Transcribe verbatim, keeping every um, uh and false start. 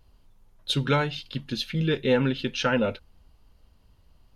Zugleich gibt es viele ärmliche Chinatowns.